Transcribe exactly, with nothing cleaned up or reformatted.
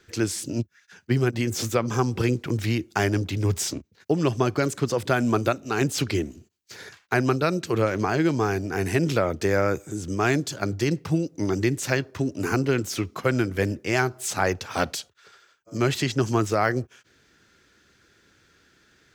Listen, wie man die in Zusammenhang bringt und wie einem die nutzen. Um nochmal ganz kurz auf deinen Mandanten einzugehen. Ein Mandant oder im Allgemeinen ein Händler, der meint, an den Punkten, an den Zeitpunkten handeln zu können, wenn er Zeit hat, möchte ich nochmal sagen,